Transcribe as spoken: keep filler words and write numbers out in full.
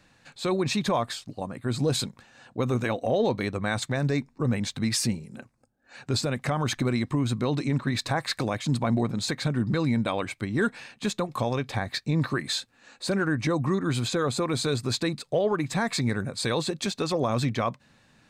So when she talks, lawmakers listen. Whether they'll all obey the mask mandate remains to be seen. The Senate Commerce Committee approves a bill to increase tax collections by more than six hundred million dollars per year. Just don't call it a tax increase. Senator Joe Gruters of Sarasota says the state's already taxing internet sales. It just does a lousy job